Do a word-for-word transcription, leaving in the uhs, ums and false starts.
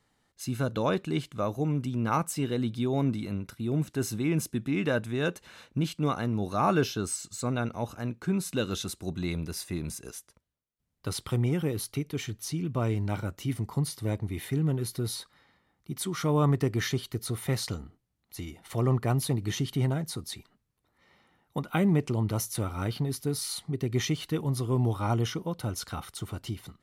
Sie verdeutlicht, warum die Nazi-Religion, die in Triumph des Willens bebildert wird, nicht nur ein moralisches, sondern auch ein künstlerisches Problem des Films ist. Das primäre ästhetische Ziel bei narrativen Kunstwerken wie Filmen ist es, die Zuschauer mit der Geschichte zu fesseln, sie voll und ganz in die Geschichte hineinzuziehen. Und ein Mittel, um das zu erreichen, ist es, mit der Geschichte unsere moralische Urteilskraft zu vertiefen.